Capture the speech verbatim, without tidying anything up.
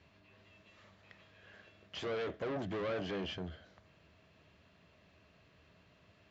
Человек-паук сбивает женщин.